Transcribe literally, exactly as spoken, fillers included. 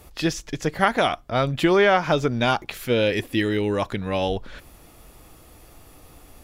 just, it's a cracker. Um, Julia has a knack for ethereal rock and roll.